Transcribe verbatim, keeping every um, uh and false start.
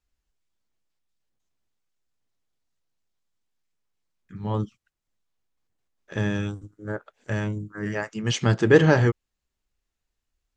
امال. آه آه يعني مش معتبرها هواية.